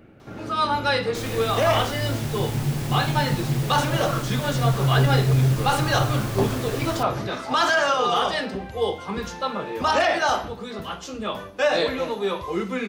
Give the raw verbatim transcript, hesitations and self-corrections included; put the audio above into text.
풍성한 한가위 되시고요. 네. 맛있는 음식도 많이 많이 드시고. 맞습니다. 즐거운 시간도 많이 많이 보내시고요. 맞습니다. 요즘 또 희거차가 크지 않습니까? 맞아요. 낮엔 덥고 밤엔 춥단 말이에요. 맞습니다. 또 거기서 맞춤형, 네. 올려놓고요. 얼굴